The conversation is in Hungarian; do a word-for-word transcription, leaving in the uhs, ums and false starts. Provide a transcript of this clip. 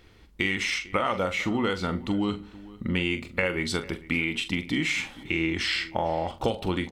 és ráadásul ezen túl még elvégzett egy pé há dét is, és a katolikus